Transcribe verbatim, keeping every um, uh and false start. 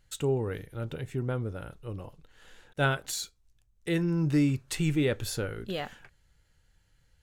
story, and I don't know if you remember that or not, that in the T V episode, yeah.